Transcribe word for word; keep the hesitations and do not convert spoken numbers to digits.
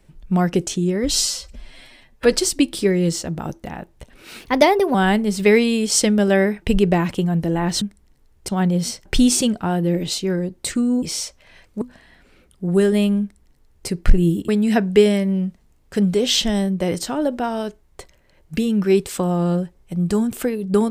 marketeers. But just be curious about that. And the other one is very similar, piggybacking on the last one. This one is pleasing others. You're too willing to please. When you have been conditioned that it's all about being grateful and don't for, don't